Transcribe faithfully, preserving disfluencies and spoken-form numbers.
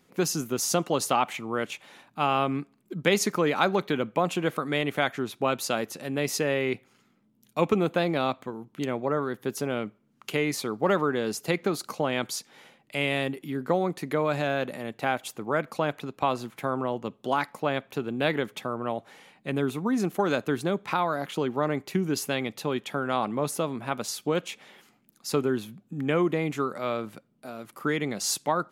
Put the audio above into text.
this is the simplest option, Rich. Um, basically, I looked at a bunch of different manufacturers' websites, and they say, open the thing up, or, you know, whatever, if it's in a case or whatever it is, take those clamps, and you're going to go ahead and attach the red clamp to the positive terminal, the black clamp to the negative terminal. And there's a reason for that. There's no power actually running to this thing until you turn it on. Most of them have a switch, so there's no danger of, of creating a spark